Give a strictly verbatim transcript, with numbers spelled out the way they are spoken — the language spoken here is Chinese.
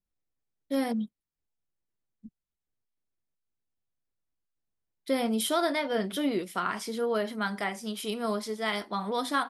对，对你说的那本注语法，其实我也是蛮感兴趣，因为我是在网络上